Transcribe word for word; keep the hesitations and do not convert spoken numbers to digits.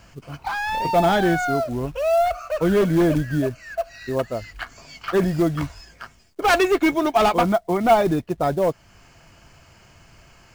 Pụta na ha na-ese okwu onye eli elighị ya ịghọta eligo gị. Ibe adịghị ka ibu n'ụkpalakpa. Onye anyị dị kịta jọt